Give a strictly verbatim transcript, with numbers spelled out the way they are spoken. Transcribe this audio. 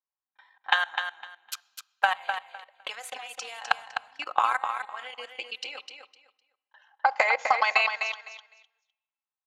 Um, but give us an idea of who you are, what it is that you do. Okay, so my name